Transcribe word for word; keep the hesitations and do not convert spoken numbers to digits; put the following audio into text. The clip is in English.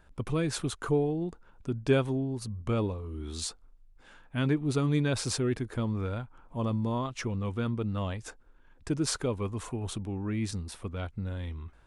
The place was called the Devil's Bellows, and it was only necessary to come there on a March or November night to discover the forcible reasons for that name.